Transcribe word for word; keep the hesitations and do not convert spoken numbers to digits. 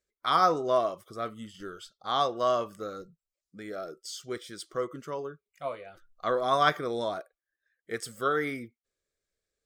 I love, because I've used yours, I love the the uh, Switch's Pro Controller. Oh, yeah. I, I like it a lot. It's very